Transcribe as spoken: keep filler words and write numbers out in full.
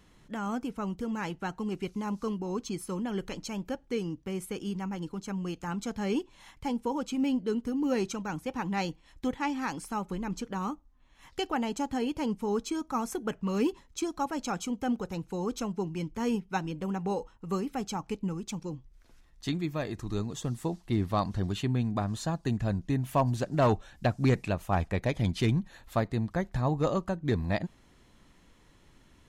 Đó thì Phòng Thương mại và Công nghiệp Việt Nam công bố chỉ số năng lực cạnh tranh cấp tỉnh P C I năm hai không một tám cho thấy thành phố Hồ Chí Minh đứng thứ mười trong bảng xếp hạng này, tụt hai hạng so với năm trước đó. Kết quả này cho thấy thành phố chưa có sức bật mới, chưa có vai trò trung tâm của thành phố trong vùng miền Tây và miền Đông Nam Bộ với vai trò kết nối trong vùng. Chính vì vậy, Thủ tướng Nguyễn Xuân Phúc kỳ vọng Thành phố Hồ Chí Minh bám sát tinh thần tiên phong dẫn đầu, đặc biệt là phải cải cách hành chính, phải tìm cách tháo gỡ các điểm nghẽn.